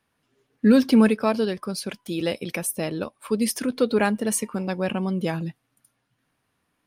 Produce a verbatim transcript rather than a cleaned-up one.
L'ultimo ricordo del consortile, il castello, fu distrutto durante la seconda guerra mondiale.